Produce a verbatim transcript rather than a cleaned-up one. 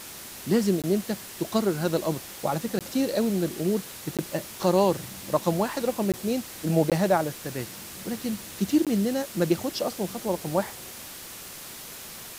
لازم ان انت تقرر هذا الامر. وعلى فكره كتير قوي من الامور بتبقى قرار رقم واحد، رقم اثنين المجاهده على الثبات، ولكن كتير مننا ما بياخدش اصلا الخطوه رقم واحد.